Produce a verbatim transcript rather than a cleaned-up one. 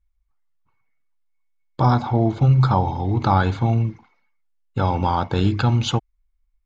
八號風球好大風，油麻地甘肅